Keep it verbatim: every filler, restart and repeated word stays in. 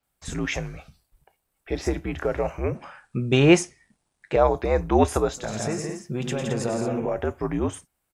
Solution में। फिर से रिपीट कर रहा हूँ, बेस क्या होते हैं, दो substances which when dissolved in water produce